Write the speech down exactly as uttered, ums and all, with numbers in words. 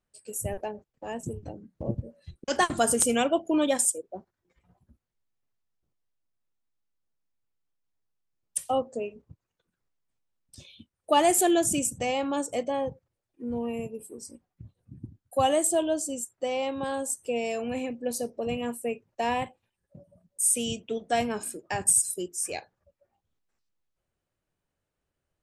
que sea tan fácil tampoco. No tan fácil, sino algo que uno ya sepa. Ok. ¿Cuáles son los sistemas? Esta no es difícil. ¿Cuáles son los sistemas que, un ejemplo, se pueden afectar si tú estás en asfixia?